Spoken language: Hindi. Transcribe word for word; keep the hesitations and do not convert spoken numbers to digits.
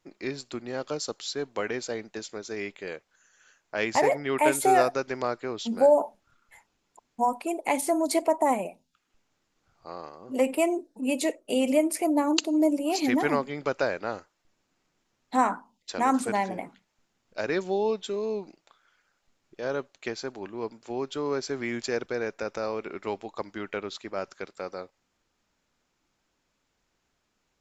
इस दुनिया का सबसे बड़े साइंटिस्ट में से एक है। अरे आइजैक न्यूटन से ऐसे ज्यादा दिमाग है उसमें। वो हॉकिन ऐसे मुझे पता है, हाँ। लेकिन ये जो एलियंस के नाम तुमने लिए हैं ना। स्टीफन हॉकिंग पता है ना। हाँ, चलो नाम फिर सुना है क्या। मैंने। अरे वो जो, यार अब कैसे बोलूं, अब वो जो ऐसे व्हील चेयर पे रहता था और रोबो कंप्यूटर उसकी बात करता था।